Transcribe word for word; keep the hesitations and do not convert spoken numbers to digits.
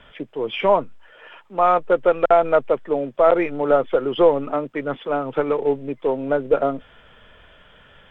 sitwasyon. Matatandaan na tatlong pari mula sa Luzon ang pinaslang sa loob nitong nagdaang